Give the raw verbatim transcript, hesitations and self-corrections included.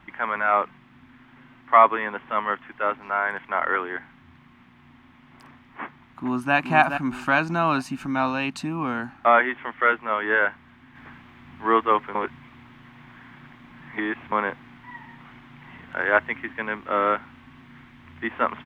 be coming out probably in the summer of two thousand nine, if not earlier. Cool. Is that cat from Fresno? Is he from L A too, or? Uh, he's from Fresno, yeah. Reel's open with. He's won it. I, I think he's gonna uh, be something